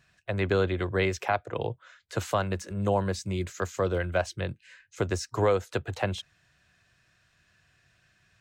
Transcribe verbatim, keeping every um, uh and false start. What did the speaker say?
and the ability to raise capital to fund its enormous need for further investment for this growth to potentially